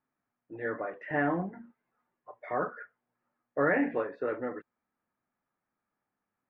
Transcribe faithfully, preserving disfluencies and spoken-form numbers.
a nearby town, a park, or any place that I've never